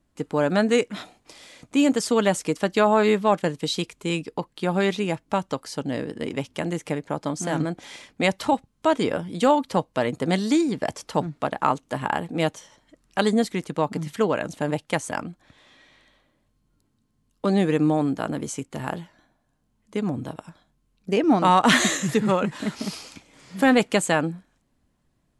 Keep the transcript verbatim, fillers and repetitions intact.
på det. Men det, det är inte så läskigt för att jag har ju varit väldigt försiktig och jag har ju repat också nu i veckan. Det ska vi prata om sen. Mm. Men, men jag toppade ju. Jag toppar inte, men livet toppade mm. allt det här. Med att Alina skulle tillbaka mm. till Florens för en vecka sedan. Och nu är det måndag när vi sitter här. Det är måndag, va? Det är måndag. Ja, du hör. För en vecka sedan